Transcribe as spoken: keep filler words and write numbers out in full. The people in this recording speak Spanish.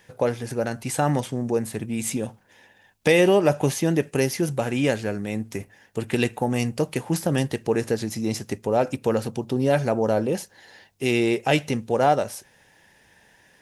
cuales les garantizamos un buen servicio. Pero la cuestión de precios varía realmente, porque le comento que justamente por esta residencia temporal y por las oportunidades laborales, eh, hay temporadas.